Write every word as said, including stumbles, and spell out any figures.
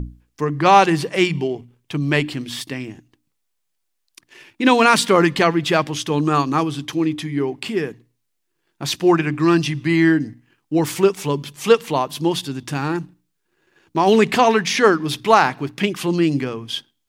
for God is able to make him stand. You know, when I started Calvary Chapel Stone Mountain, I was a twenty-two-year-old kid. I sported a grungy beard and wore flip-flops, flip-flops most of the time. My only collared shirt was black with pink flamingos.